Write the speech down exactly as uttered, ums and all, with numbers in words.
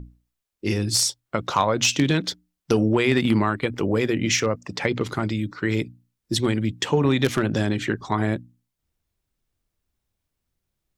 is a college student, the way that you market, the way that you show up, the type of content you create is going to be totally different than if your client